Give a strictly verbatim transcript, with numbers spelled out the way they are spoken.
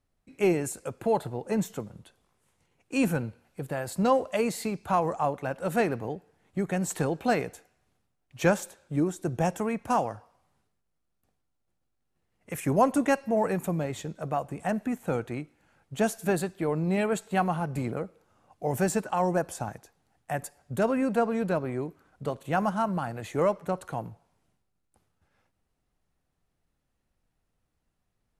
is a portable instrument. Even if there is no A C power outlet available, you can still play it. Just use the battery power. If you want to get more information about the M P thirty, just visit your nearest Yamaha dealer or visit our website at w w w dot yamaha dash europe dot com.